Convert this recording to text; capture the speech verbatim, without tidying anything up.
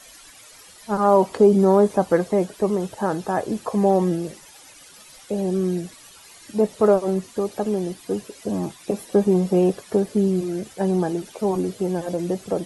Ah, ok, no, está perfecto, me encanta. Y como mm, em, de pronto también estos, mm, estos insectos y animales que evolucionaron de pronto